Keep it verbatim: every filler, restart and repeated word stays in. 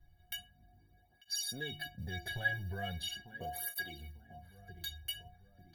Snake dey climb branch of tree.